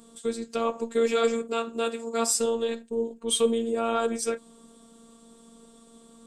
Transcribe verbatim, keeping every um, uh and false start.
coisa e tal, porque eu já ajudo na, na divulgação, né, por, por familiares,